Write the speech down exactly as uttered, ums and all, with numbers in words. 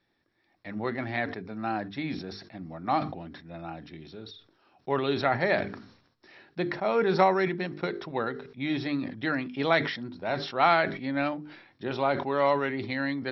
and we're going to have to deny Jesus, and we're not going to deny Jesus, or lose our head. The code has already been put to work using during elections. That's right, you know, just like we're already hearing that